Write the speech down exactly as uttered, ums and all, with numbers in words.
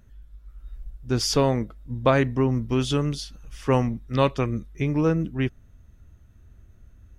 The song "By Broom Bosoms" from Northern England refers